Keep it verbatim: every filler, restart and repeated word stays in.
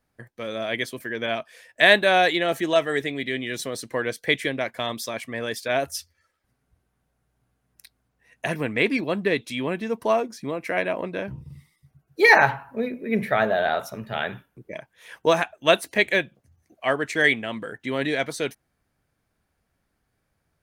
But uh, I guess we'll figure that out. And, uh, you know, if you love everything we do and you just want to support us, patreon.com slash melee stats. Edwin, maybe one day, do you want to do the plugs? You want to try it out one day? Yeah, we, we can try that out sometime. Okay. Well, ha- let's pick a arbitrary number. Do you want to do episode